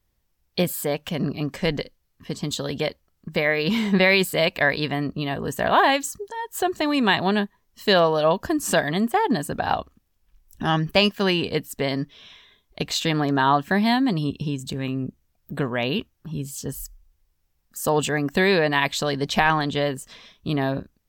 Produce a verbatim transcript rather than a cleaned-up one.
is sick and, and could potentially get very, very sick or even, you know, lose their lives, that's something we might want to feel a little concern and sadness about. Um, thankfully, it's been extremely mild for him, and he, he's doing great. He's just soldiering through, and actually the challenge is, you know,